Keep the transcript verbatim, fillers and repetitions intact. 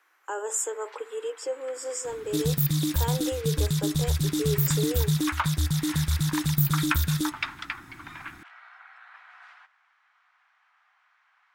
abasaba kugira ibyo buzuza mbere kandi bigafata igihe kinini.